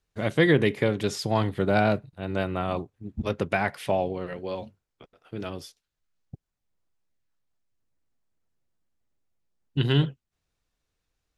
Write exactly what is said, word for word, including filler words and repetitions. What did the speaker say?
I figured they could have just swung for that and then uh, let the back fall where it will. But who knows? Hmm.